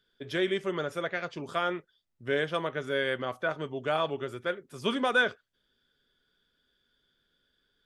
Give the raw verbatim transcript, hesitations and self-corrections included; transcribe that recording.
ג'יי ליפוי מנסה לקחת שולחן, ויש שם כזה מאבטח מבוגר, והוא כזה, תזוז לי מהדרך.